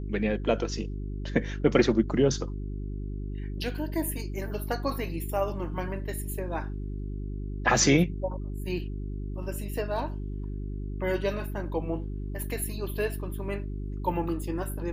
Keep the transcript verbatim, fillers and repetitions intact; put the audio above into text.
venía el plato así. Me pareció muy curioso. Yo creo que sí, en los tacos de guisado normalmente sí se da. ¿Ah, sí? Sí, donde sí se da, pero ya no es tan común. Es que sí, ustedes consumen, como mencionaste,